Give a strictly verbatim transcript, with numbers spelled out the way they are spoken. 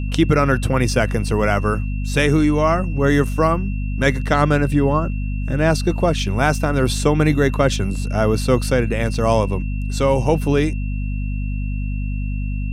Keep it under twenty seconds or whatever. Say who you are, where you're from, make a comment if you want, and ask a question. Last time there were so many great questions. I was so excited to answer all of them. So hopefully